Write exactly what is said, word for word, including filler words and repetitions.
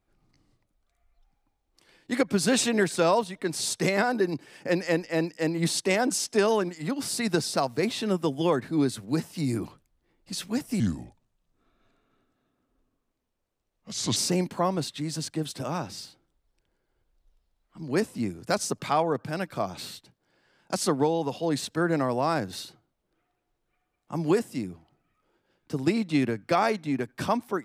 You can position yourselves, you can stand, and, and, and, and, and you stand still, and you'll see the salvation of the Lord who is with you. He's with you. That's the same promise Jesus gives to us. I'm with you. That's the power of Pentecost. That's the role of the Holy Spirit in our lives. I'm with you to lead you, to guide you, to comfort